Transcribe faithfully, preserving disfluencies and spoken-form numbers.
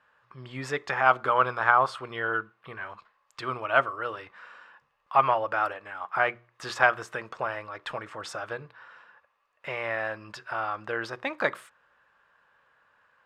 music to have going in the house when you're, you know, doing whatever, really, I'm all about it now. I just have this thing playing like twenty-four seven. And um, there's, I think, like